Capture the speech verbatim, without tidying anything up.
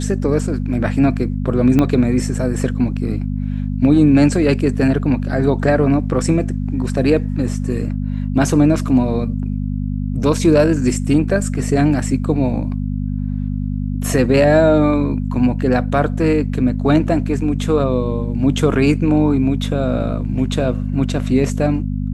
todo eso, me imagino que por lo mismo que me dices ha de ser como que muy inmenso y hay que tener como que algo claro, ¿no? Pero sí me gustaría este más o menos como dos ciudades distintas que sean así como se vea como que la parte que me cuentan que es mucho mucho ritmo y mucha mucha mucha fiesta,